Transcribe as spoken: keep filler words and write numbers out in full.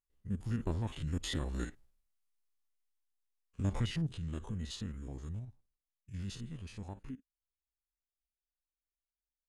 ne pouvait pas voir qu'il l'observait. L'impression qu'il la connaissait lui revenant, il essayait de se rappeler